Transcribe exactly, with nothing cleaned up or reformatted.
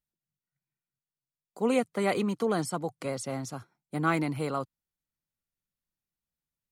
Kuljettaja imi tulen savukkeeseensa ja nainen heilautti.